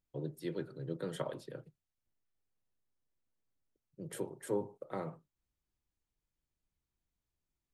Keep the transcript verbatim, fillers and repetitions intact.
的机会可能就更少一些了。你除除啊。